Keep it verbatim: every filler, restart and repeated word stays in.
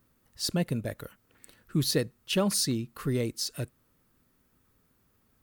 Schmeckenbecker, who said Chelsea creates a